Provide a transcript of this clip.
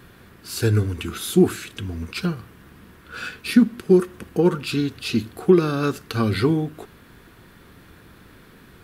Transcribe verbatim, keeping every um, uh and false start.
Senão de o sufit moncha, și porp orgi ci culad ta joc